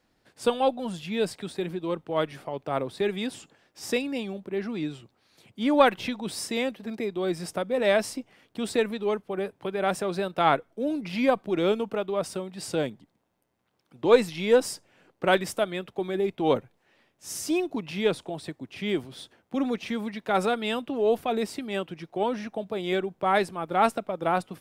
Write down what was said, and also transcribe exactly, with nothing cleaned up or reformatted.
São alguns dias que o servidor pode faltar ao serviço sem nenhum prejuízo. E o artigo cento e trinta e dois estabelece que o servidor poderá se ausentar um dia por ano para doação de sangue, dois dias para alistamento como eleitor, cinco dias consecutivos por motivo de casamento ou falecimento de cônjuge, companheiro, pais, madrasta, padrasto,